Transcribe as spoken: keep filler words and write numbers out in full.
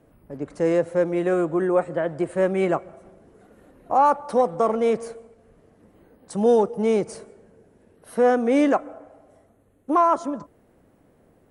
هذيك تا هي فاميله ويقول لواحد عندي فاميله اه توضر نيت تموت نيت فاميله اثناش مد